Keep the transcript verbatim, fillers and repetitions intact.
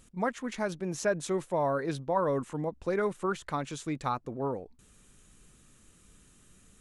Much which has been said so far is borrowed from what Plato first consciously taught the world.